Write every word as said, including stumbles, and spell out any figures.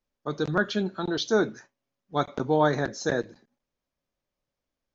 But the merchant understood what the boy had said.